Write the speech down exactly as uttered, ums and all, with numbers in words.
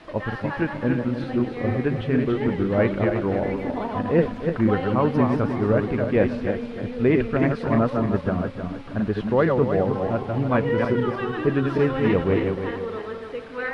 of a secret entrance to a hidden chamber to the right after all. And if we were housing some erratic guest who played pranks on us in the dark and destroyed the wall, that he might listen hidden safely away.